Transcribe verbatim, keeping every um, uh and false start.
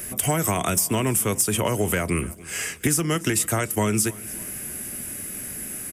teurer als neunundvierzig Euro werden. Diese Möglichkeit wollen sie